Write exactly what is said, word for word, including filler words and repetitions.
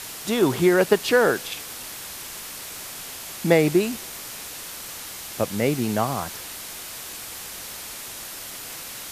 do here at the church? Maybe, but maybe not.